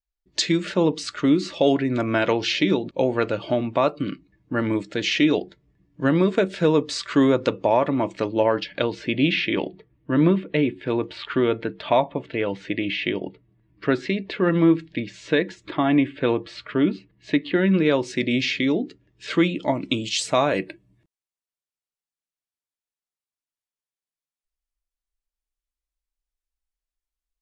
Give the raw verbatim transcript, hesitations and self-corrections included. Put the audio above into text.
Two Phillips screws holding the metal shield over the home button. Remove the shield. Remove a Phillips screw at the bottom of the large L C D shield. Remove a Phillips screw at the top of the L C D shield. Proceed to remove the six tiny Phillips screws, securing the L C D shield, three on each side.